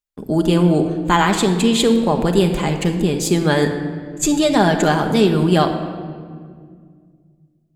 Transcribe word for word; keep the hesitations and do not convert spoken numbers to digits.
五点五，法拉盛之声广播电台整点新闻。今天的主要内容有：